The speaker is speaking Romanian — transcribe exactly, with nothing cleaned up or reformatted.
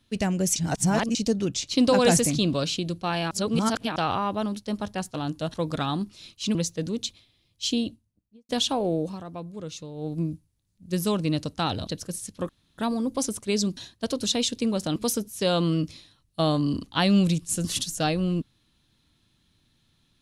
Uite, am găsit țară și te duci. Și în două ore se schimbă și după aia a, a, nu, du-te în partea asta la altă program și nu vrei să te duci și este așa o harababură și o dezordine totală. Că programul nu poți să-ți creezi un... Dar totuși ai shooting-ul ăsta, nu poți să-ți um, um, ai un ritm, să, nu știu, să ai un